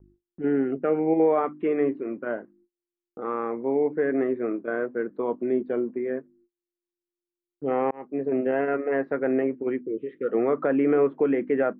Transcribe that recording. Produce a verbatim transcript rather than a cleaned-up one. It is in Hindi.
हम्म तब वो आपकी नहीं सुनता है। हाँ वो फिर नहीं सुनता है, फिर तो अपनी चलती है। हाँ आपने समझाया, मैं ऐसा करने की पूरी कोशिश करूंगा, कल ही मैं उसको लेके जाता